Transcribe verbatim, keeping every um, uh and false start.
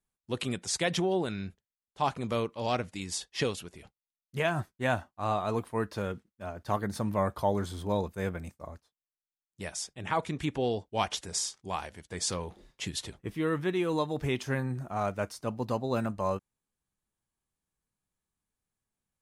looking at the schedule and talking about a lot of these shows with you. Yeah, yeah. Uh, I look forward to uh, talking to some of our callers as well if they have any thoughts. Yes. And how can people watch this live if they so choose to? If you're a video level patron, uh, that's double double and above.